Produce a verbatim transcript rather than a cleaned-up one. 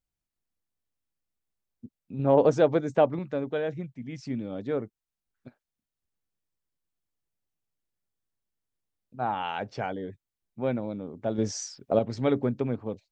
No, o sea, pues te estaba preguntando cuál era el gentilicio de Nueva York. Ah, chale. Bueno, bueno, tal vez a la próxima lo cuento mejor.